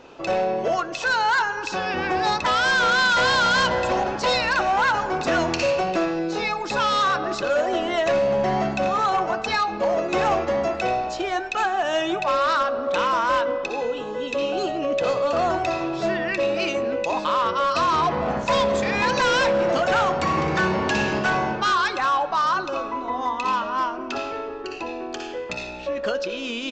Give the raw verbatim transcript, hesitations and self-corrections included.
浑身是胆，从九九九山蛇也，和我交朋友，千杯万盏不应得。时令不好，风雪来得正，把要把冷暖，时刻记。